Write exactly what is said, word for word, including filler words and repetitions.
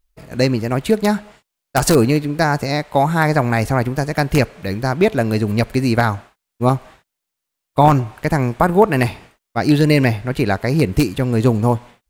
Ở đây mình sẽ nói trước nhá. Giả sử như chúng ta sẽ có hai cái dòng này, sau này chúng ta sẽ can thiệp để chúng ta biết là người dùng nhập cái gì vào, đúng không? Còn cái thằng password này này và username này nó chỉ là cái hiển thị cho người dùng thôi.